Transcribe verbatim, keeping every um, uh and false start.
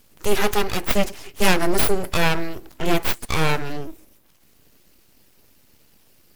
die hat dann erzählt, ja, wir müssen ähm, jetzt ähm,